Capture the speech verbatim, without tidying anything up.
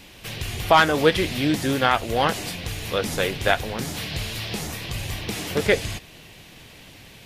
Find a widget you do not want. Let's say that one. Click it.